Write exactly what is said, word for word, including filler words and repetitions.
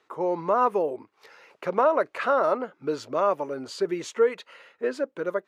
Core Marvel. Kamala Khan, Miz Marvel in Civvy Street, is a bit of a